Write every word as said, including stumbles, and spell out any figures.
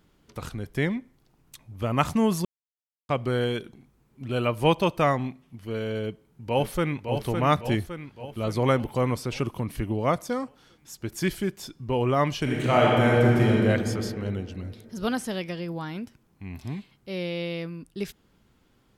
מתכנתים, ואנחנו עוזרים לך בללוות אותם ובאופן אוטומטי לעזור להם בכל הנושא של קונפיגורציה, ספציפית בעולם שנקרא Identity and Access Management. אז בוא נעשה רגע rewind.